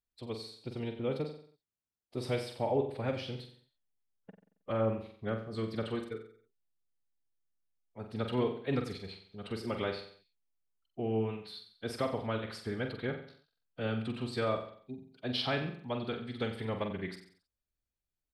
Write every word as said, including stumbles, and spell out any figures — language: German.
So was determiniert bedeutet. Das heißt vorau- vorherbestimmt. Ähm, ja, also die Natur, die Natur ändert sich nicht. Die Natur ist immer gleich. Und es gab auch mal ein Experiment, okay? Ähm, du tust ja entscheiden, wann du, de wie du deinen Finger wann bewegst.